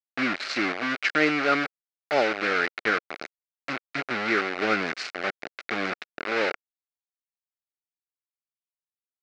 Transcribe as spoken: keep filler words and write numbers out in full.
You see, we train them all very carefully. Year one is like it's going to the world.